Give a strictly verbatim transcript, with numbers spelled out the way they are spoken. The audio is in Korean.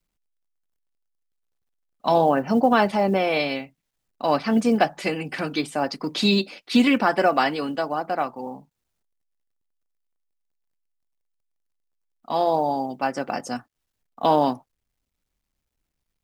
어 성공한 삶의 어 상징 같은 그런 게 있어 가지고 기 기를 받으러 많이 온다고 하더라고. 어 맞아, 맞아. 어.